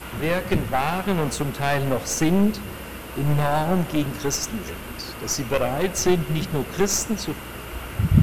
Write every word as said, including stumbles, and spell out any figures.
Werken waren und zum Teil noch sind, enorm gegen Christen sind. Dass sie bereit sind, nicht nur Christen zu